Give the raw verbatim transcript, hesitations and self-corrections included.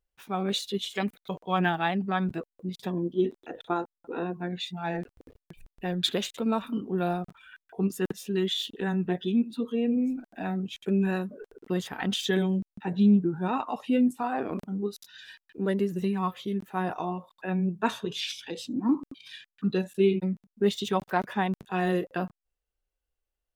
Man möchte ich ganz von vornherein sagen, dass es nicht darum geht, etwas, äh, sage ich mal, ähm, schlecht zu machen oder grundsätzlich ähm, dagegen zu reden. Ähm, ich finde, solche Einstellungen verdienen Gehör auf jeden Fall und man muss über diese Dinge auf jeden Fall auch ähm, sachlich sprechen. Ne? Und deswegen möchte ich auf gar keinen Fall, dass